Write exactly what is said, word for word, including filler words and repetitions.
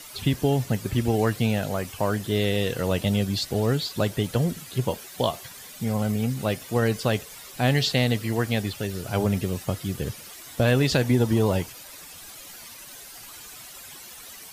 people, like the people working at like Target or like any of these stores, like they don't give a fuck. You know what I mean? Like where it's like, I understand if you're working at these places, I wouldn't give a fuck either. But at least I'd be able to be like,